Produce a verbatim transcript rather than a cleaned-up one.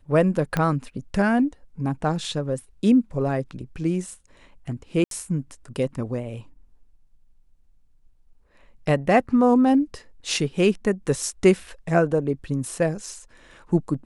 When the Count returned, Natasha was impolitely pleased and hastened to get away. At that moment, she hated the stiff elderly princess, who could